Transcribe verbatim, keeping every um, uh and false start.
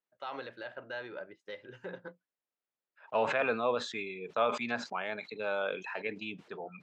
الطعم اللي في الآخر ده بيبقى بيستاهل. هو فعلًا آه، بس طبعًا في ناس معيّنة كده الحاجات دي بتبقى م